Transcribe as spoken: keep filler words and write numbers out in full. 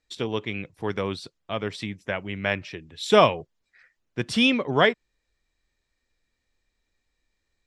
still looking for those other seeds that we mentioned. So the team right